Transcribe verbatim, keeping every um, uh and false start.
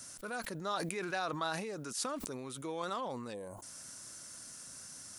but I could not get it out of my head that something was going on there.